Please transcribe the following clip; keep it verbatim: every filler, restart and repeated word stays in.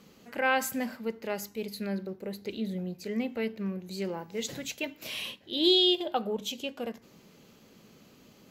красных. В этот раз перец у нас был просто изумительный, поэтому взяла две штучки. И огурчики короткие.